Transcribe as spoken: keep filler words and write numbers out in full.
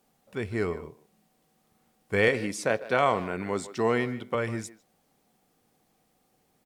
the hill. There he sat down and was joined by his